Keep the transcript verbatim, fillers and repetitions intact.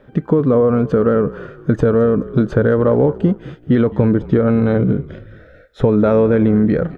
lavaron el cerebro, el cerebro, el cerebro a Bucky y lo convirtieron en el soldado del invierno.